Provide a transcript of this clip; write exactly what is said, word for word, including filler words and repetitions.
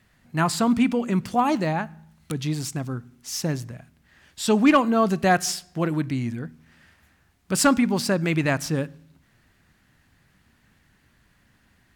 Now, some people imply that, but Jesus never says that. So we don't know that that's what it would be either. But some people said maybe that's it.